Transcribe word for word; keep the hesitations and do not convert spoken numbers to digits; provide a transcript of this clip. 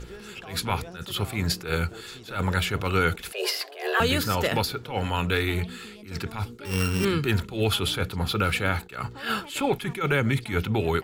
längs vattnet och så finns det så här man kan köpa rökt fisk. Ja, just det. Och så tar man det i, i lite papper, mm. i en påse och sätter man så där och käkar. Så tycker jag det är mycket i Göteborg.